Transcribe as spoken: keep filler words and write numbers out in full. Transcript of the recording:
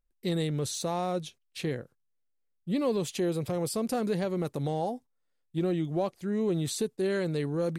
in a massage chair. You know those chairs I'm talking about. Sometimes they have them at the mall. You know, you walk through and you sit there and they rub